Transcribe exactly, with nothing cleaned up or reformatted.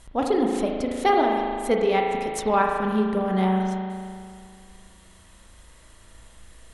"What an affected fellow," said the advocate's wife when he had gone out.